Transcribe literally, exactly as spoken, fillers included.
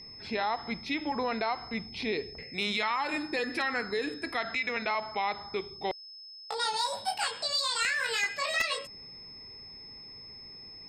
யா பிச்சி போடுவேன்டா பிச்சு. நீ யாருன்னு தெரிஞ்சா நான் வெல்த் கட்டிடுவேன்டா பாத்துக்கோ.